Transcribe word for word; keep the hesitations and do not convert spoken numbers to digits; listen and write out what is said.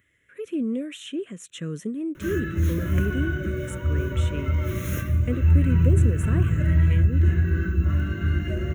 "Pretty nurse she has chosen indeed, poor lady," exclaimed she, "and a pretty business I have in hand."